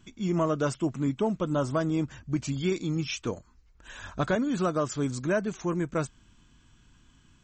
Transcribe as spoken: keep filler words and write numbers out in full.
и малодоступный том под названием «Бытие и ничто». А Камю излагал свои взгляды в форме простой